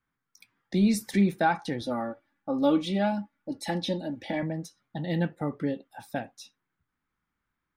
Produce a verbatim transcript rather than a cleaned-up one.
These three factors are alogia, attention impairment, and inappropriate affect.